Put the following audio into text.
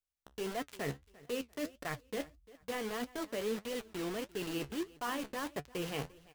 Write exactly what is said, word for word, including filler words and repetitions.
के लक्षण पेशकश फ्रैक्चर या नासोफेरेंजियल ट्यूमर के लिए भी पाए जा सकते हैं।